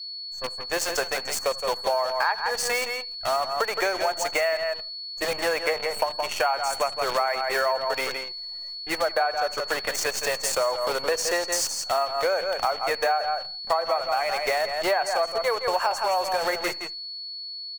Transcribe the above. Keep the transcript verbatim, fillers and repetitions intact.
So for distance, I think this club so far. Accuracy, um, pretty good once again. Didn't really get any funky shots left or right. They're all pretty, even my bad shots were pretty consistent. So for the miss hits, um, good. I would give that probably about a nine again. Yeah, so I forget what the last one I was going to rate these